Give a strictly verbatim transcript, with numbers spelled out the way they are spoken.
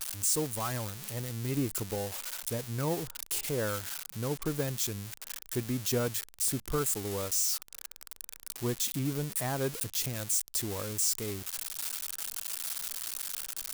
and so violent and immitigable that no care, no prevention could be judged superfluous, which even added a chance to our escape.